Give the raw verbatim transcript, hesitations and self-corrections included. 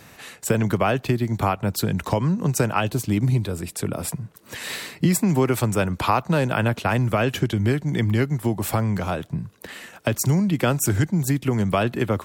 seinem gewalttätigen Partner zu entkommen und sein altes Leben hinter sich zu lassen. Ethan wurde von seinem Partner in einer kleinen Waldhütte mitten im Nirgendwo gefangen gehalten. Als nun die ganze Hüttensiedlung im Wald evakuiert